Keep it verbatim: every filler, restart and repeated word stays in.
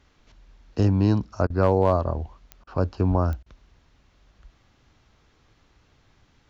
эмин агаларов фатима